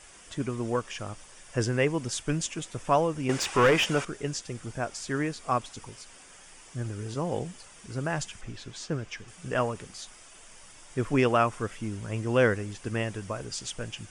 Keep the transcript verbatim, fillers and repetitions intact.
of the workshop has enabled the spinstress to follow the inspiration of her instinct without serious obstacles, and the result is a masterpiece of symmetry and elegance, if we allow for a few angularities demanded by the suspension.